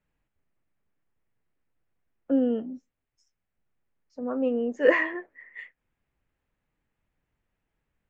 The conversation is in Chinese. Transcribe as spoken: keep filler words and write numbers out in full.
嗯，什么名字？